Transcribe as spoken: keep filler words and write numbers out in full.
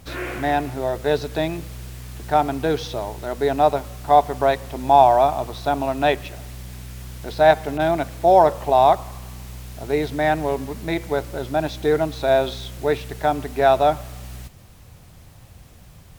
men who are visiting to come and do so. There will be another coffee break tomorrow of a similar nature. This afternoon at four o'clock, these men will meet with as many students as wish to come together